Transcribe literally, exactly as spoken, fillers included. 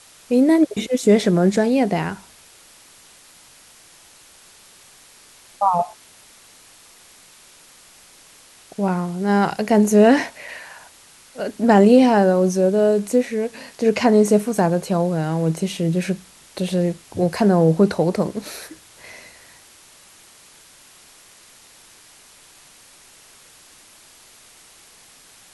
诶，那你是学什么专业的呀？哇，那感觉呃蛮厉害的。我觉得其实就是看那些复杂的条文啊，我其实就是就是我看的我会头疼。